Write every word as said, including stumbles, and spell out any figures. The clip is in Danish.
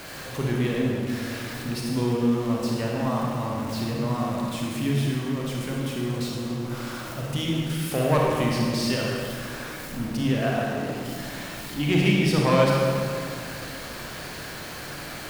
på leveringen næste måned og til januar og til januar tyve fireogtyve og tyve femogtyve og så videre. Og de forwardpriser, vi ser, de er ikke helt så høje.